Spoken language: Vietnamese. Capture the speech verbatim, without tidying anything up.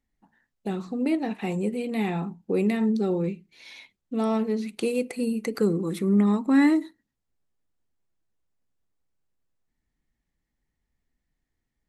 Giờ không biết là phải như thế nào, cuối năm rồi, lo cho cái thi tư cử của chúng nó quá.